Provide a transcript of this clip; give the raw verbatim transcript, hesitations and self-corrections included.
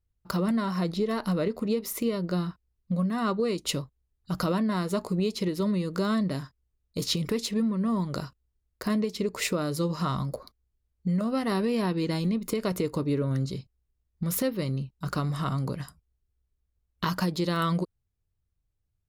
akaba nahagira abarikurya ebisiyaga ngu nahabwekyo akaba naza kubyikiriza omu Uganda ekintu ekibi munonga kandi ekirikushwaza obuhangwa. Nobu arabe yabeire aine ebiteekateeko birungi, Museveni akamuhangura akagira ngu